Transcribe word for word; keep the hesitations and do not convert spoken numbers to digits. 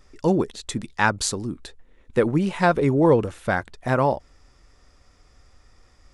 owe it to the Absolute that we have a world of fact at all.